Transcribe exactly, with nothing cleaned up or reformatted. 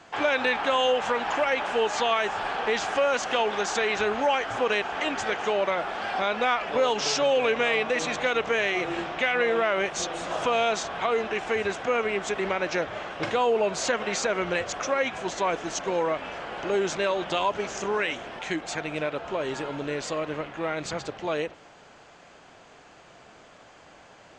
Splendid goal from Craig Forsyth, his first goal of the season, right-footed into the corner, and that will surely mean this is going to be Gary Rowett's first home defeat as Birmingham City manager. The goal on seventy-seven minutes, Craig Forsyth the scorer. Blues nil, Derby three. Coots heading in out of play, is it on the near side? In fact, Grounds has to play it.